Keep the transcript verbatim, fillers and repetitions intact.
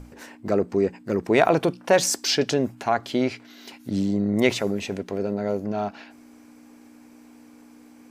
galopuje, galopuje, ale to też z przyczyn takich i nie chciałbym się wypowiadać na, na